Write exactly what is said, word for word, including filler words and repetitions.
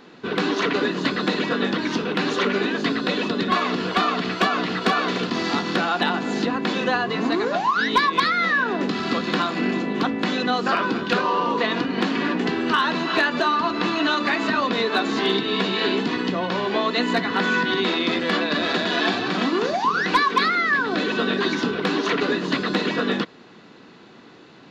のさんきょうてんはるか遠くの会社を目指し今日も電車が走る電車で電車で電車で電車で